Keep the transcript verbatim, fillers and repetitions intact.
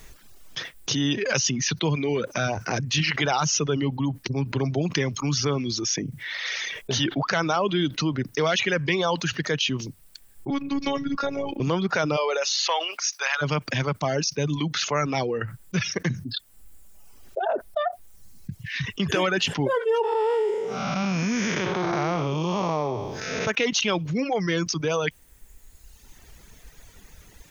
que, assim, se tornou a, a desgraça do meu grupo por um, por um bom tempo, uns anos, assim. Que o canal do YouTube, eu acho que ele é bem autoexplicativo. O do nome do canal. O nome do canal era Songs That Have a, have a Parts That Loops for an Hour. Então era tipo... Só que aí tinha algum momento dela